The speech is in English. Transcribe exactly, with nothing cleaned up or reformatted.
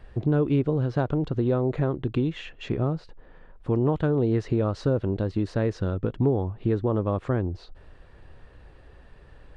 "And no evil has happened to the young Count de Guiche?" she asked. "For not only is he our servant, as you say, sir, but more, he is one of our friends."